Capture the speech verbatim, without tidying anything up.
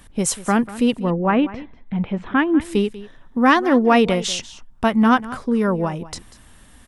His front feet were white, and his hind feet rather whitish, but not clear white.